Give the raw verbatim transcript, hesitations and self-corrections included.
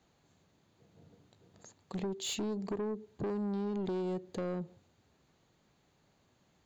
включи группу нилетто